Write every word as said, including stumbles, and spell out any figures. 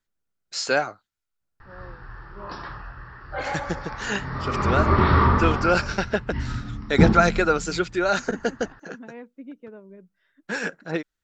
الساعة. شفت بقى؟ شفت بقى؟ هي جت معايا كده بس شفتي بقى؟ هي بتيجي كده بجد. ايوه.